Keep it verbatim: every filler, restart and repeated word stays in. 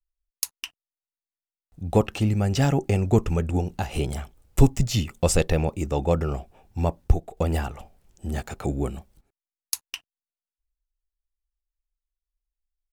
Got Kilimanjaro en got maduong' ahinya. Thoth ji osetemo idho godno ma pok onyalo nyaka kawuono.